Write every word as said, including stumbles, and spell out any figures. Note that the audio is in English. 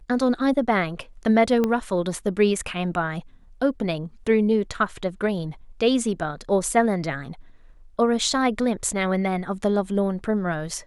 and on either bank the meadow ruffled as the breeze came by, opening through new tuft of green, daisy bud or celandine, or a shy glimpse now and then of the lovelorn primrose.